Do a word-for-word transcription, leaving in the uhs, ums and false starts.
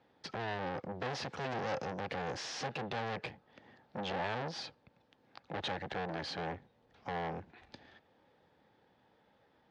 uh, basically uh, like a psychedelic jazz, which I could totally see. Um,